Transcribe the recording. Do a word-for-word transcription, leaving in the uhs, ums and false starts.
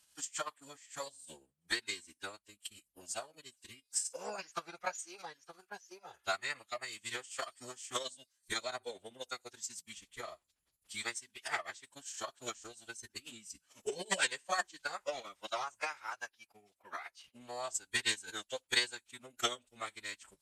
O choque rochoso. Beleza, então eu tenho que usar o Omnitrix. Oh, eles estão vindo pra cima, eles estão vindo pra cima. Tá mesmo? Calma aí, virou choque rochoso. E agora, bom, vamos lutar contra esses bichos aqui, ó. Que vai ser bem... Ah, eu acho que o choque rochoso vai ser bem easy. Oh, ele é forte, tá? Bom, eu vou dar umas garradas aqui com o Kurat. Nossa, beleza. Eu tô preso aqui num campo magnético